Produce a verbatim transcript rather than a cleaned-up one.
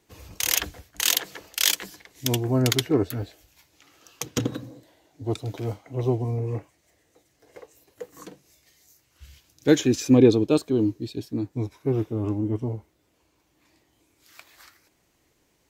Надо момент еще раз снять. Потом, когда разобранный уже. Дальше, если самореза вытаскиваем, естественно. Ну, покажи, когда уже будет готово.